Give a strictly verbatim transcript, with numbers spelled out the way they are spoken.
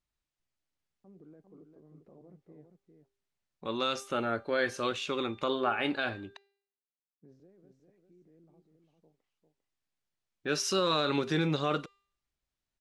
الحمد لله كله تمام. انت اخبارك ايه؟ والله يا اسطى انا كويس اهو، الشغل مطلع عين اهلي. ازاي بس؟ احكي لي ايه اللي حصل في الشغل. يس المدير النهارده